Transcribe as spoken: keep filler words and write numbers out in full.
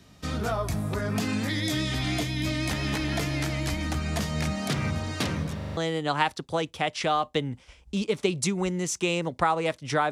And they'll have to play catch up, and if they do win this game, they'll probably have to drive